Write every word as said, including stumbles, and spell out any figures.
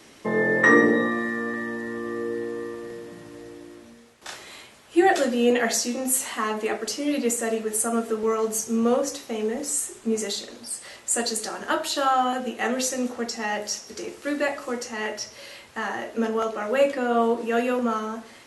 Here at Levine, our students have the opportunity to study with some of the world's most famous musicians, such as Dawn Upshaw, the Emerson Quartet, the Dave Brubeck Quartet, uh, Manuel Barrueco, Yo-Yo Ma,